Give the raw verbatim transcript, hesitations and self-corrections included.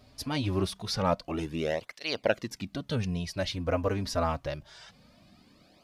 Mají v Rusku salát Olivier, který je prakticky totožný s naším bramborovým salátem.